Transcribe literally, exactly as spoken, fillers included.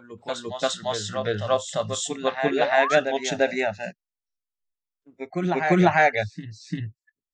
كله كاس مصر رابطه بكل حاجه الماتش ده بيها، فاهم؟ بكل حاجه